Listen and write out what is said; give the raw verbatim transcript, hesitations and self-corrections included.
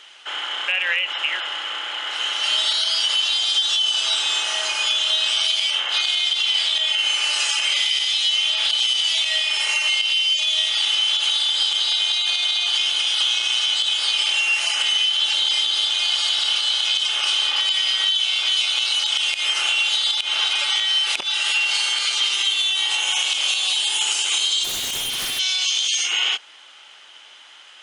Better edge here.